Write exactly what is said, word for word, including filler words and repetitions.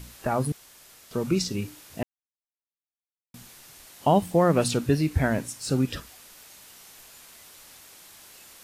thousands for obesity, and all four of us are busy parents, so we t